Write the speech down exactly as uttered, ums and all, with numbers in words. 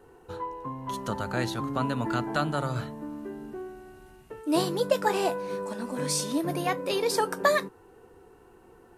きっと高い食パンでも買ったんだろう。ねえ見てこれ、この頃 シーエム でやっている食パン。